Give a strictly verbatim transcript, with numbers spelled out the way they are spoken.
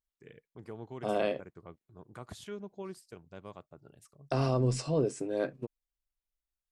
て、業務効率だったりとか、はい、あの学習の効率っていうのもだいぶ上がったんじゃないですか。ああ、もうそうですね。